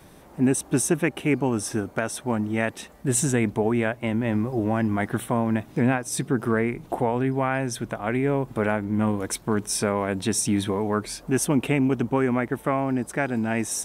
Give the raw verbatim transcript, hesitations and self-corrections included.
And this specific cable is the best one yet. This is a Boya M M one microphone. They're not super great quality-wise with the audio, but I'm no expert, so I just use what works. This one came with the Boya microphone. It's got a nice